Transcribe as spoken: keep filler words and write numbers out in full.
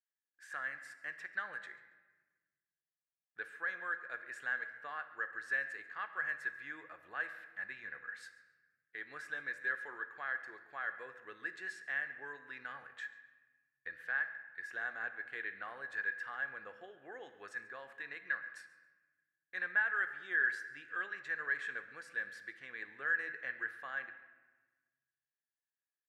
science, and technology. The framework of Islamic thought represents a comprehensive view of life and the universe. A Muslim is therefore required to acquire both religious and worldly knowledge. In fact, Islam advocated knowledge at a time when the whole world was engulfed in ignorance. In a matter of years, the early generation of Muslims became a learned and refined